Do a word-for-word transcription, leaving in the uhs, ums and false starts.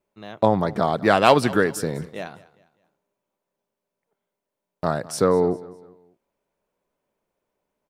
Oh my God. Yeah, that was a great scene. Yeah. All right, so